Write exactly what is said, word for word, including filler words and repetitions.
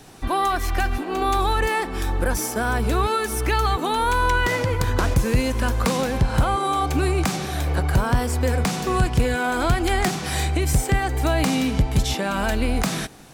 Любовь, как в море, бросаюсь головой, а ты такой холодный, как айсберг в океане, и все твои печали